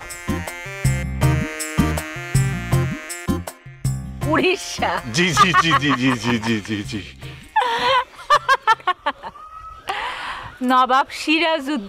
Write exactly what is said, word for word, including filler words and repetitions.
Orissa. जी जी जी जी जी जी जी जी जी। नवाब Siraj-ud-Daulah